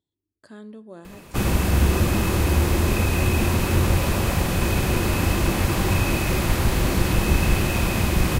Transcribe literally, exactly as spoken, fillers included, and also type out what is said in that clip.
kandi obwahati